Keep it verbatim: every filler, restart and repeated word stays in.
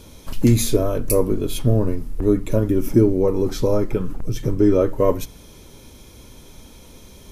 east side probably this morning. Really kind of get a feel of what it looks like and what it's going to be like. Well,